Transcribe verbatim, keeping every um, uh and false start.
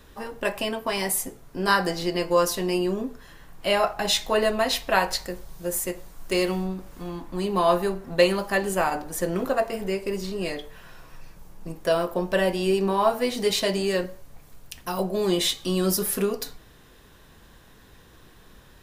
Para quem não conhece nada de negócio nenhum, é a escolha mais prática, você ter um, um, um imóvel bem localizado. Você nunca vai perder aquele dinheiro. Então eu compraria imóveis, deixaria alguns em usufruto,